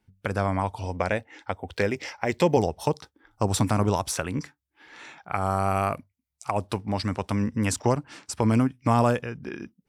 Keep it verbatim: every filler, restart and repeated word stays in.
predávam alkohol v bare a koktejly. Aj to bol obchod, lebo som tam robil upselling. A, ale to môžeme potom neskôr spomenúť. No ale